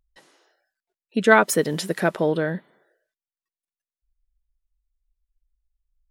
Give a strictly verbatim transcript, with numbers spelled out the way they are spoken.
He drops it into the cup holder.